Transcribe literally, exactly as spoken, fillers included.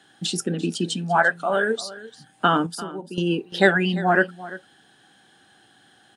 She's going to be teaching watercolors. Um, so we'll be carrying water